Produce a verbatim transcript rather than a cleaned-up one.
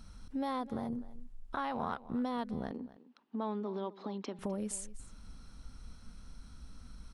Madeline. I want Madeline, moaned the little plaintive voice.